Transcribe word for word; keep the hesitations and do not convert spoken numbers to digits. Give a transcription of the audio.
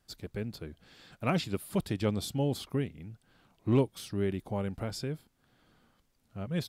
skip into. And actually the footage on the small screen looks really quite impressive. Um, it's